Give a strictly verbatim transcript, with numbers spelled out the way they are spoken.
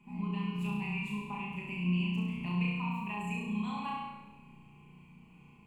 Mudando de jornalismo para entretenimento, é o Bake Off Brasil Mão na